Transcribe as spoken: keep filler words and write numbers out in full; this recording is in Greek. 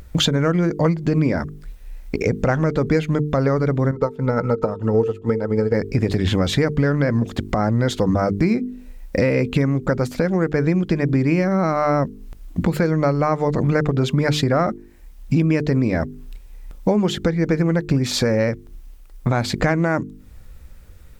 ξενερώνει όλη την ταινία. Ε, πράγματα τα οποία ας πούμε, παλαιότερα μπορεί να τα, να, να τα γνωρούσα ή να μην είχαν ιδιαίτερη σημασία, πλέον ε, μου χτυπάνε στο μάτι ε, και μου καταστρέφουν, παιδί μου, την εμπειρία που θέλω να λάβω βλέποντας μία σειρά ή μία ταινία. Όμως υπάρχει, παιδί μου, ένα κλισέ, βασικά ένα